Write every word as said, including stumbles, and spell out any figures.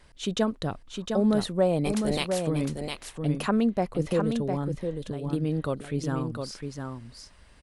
She jumped up, she jumped almost up, ran, into, almost the next ran room, into the next room, and coming back with, her little, one, with her little Lady one, Moon Godfrey's, Lady arms. Moon Godfrey's arms.